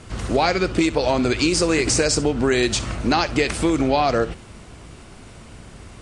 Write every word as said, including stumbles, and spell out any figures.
Why do the people on the easily accessible bridge not get food and water?